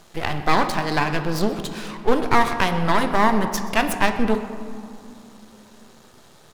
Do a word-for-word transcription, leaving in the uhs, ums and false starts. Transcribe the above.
Wer ein Bauteilelager besucht und auch einen Neubau mit ganz alten Be